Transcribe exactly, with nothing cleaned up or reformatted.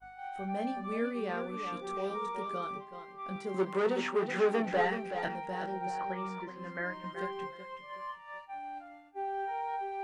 For many weary hours she toiled with the gun, until the British were driven back and the battle was claimed as an American victory.